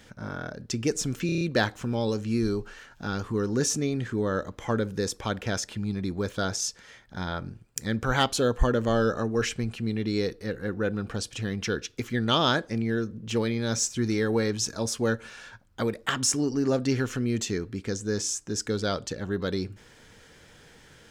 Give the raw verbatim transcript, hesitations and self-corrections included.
uh, to get some feedback from all of you uh, who are listening, who are a part of this podcast community with us, um, and perhaps are a part of our, our worshiping community at, at, at Redmond Presbyterian Church. If you're not, and you're joining us through the airwaves elsewhere, I would absolutely love to hear from you too, because this this goes out to everybody.